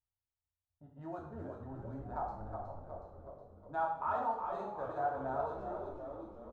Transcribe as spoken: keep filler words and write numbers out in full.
You wouldn't do that. You would leave the house. Now, I don't think that that analogy